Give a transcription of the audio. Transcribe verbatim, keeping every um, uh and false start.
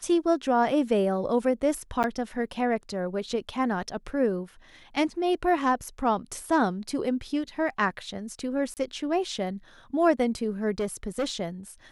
T will draw a veil over this part of her character which it cannot approve, and may perhaps prompt some to impute her actions to her situation more than to her dispositions,